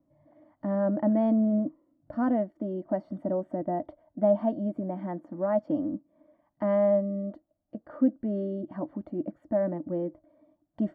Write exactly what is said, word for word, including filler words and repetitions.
Um, and then part of the question said also that they hate using their hands for writing, and it could be helpful to experiment with diff-